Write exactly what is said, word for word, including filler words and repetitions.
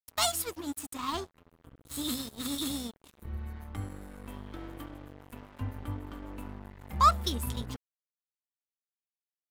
space with me today. Obviously,